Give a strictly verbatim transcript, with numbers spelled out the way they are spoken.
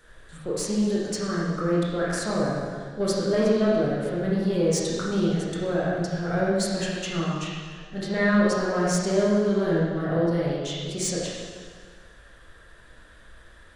What seemed at the time a great black sorrow was that Lady Ludlow for many years took me, as it were, into her own special charge, and now, as I lie still and alone in my old age, it is such